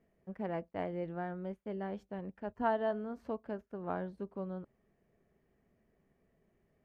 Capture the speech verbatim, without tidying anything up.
karakterleri var. Mesela işte hani Katara'nın Sokka'sı var. Zuko'nun